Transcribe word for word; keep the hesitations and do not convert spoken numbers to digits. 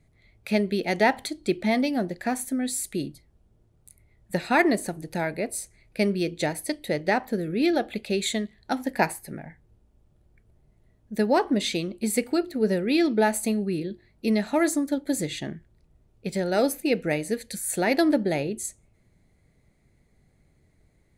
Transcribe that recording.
can be adapted depending on the customer's speed. The hardness of the targets can be adjusted to adapt to the real application of the customer. The Watt machine is equipped with a real blasting wheel in a horizontal position. It allows the abrasive to slide on the blades